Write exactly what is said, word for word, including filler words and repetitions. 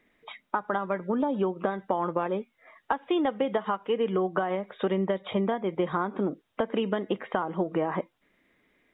ਆਪਣਾ ਵਡਮੁੱਲਾ ਯੋਗਦਾਨ ਪਾਉਣ ਵਾਲੇ अस्सी नब्बे दहाके ਦੇ ਲੋਕ ਗਾਇਕ ਸੁਰਿੰਦਰ ਛਿੰਦਾ ਦੇ ਦੇਹਾਂਤ ਨੂੰ ਤਕਰੀਬਨ ਇੱਕ ਸਾਲ ਹੋ ਗਿਆ ਹੈ।